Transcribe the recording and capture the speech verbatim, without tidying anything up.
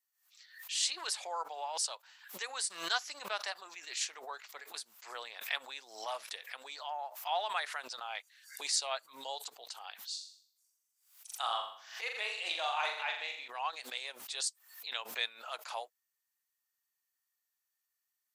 She was horrible also. There was nothing about that movie that should have worked, but it was brilliant, and we loved it. And we all, all of my friends and I, we saw it multiple times. Um, it may, you know, I, I may be wrong. It may have just, you know, been a cult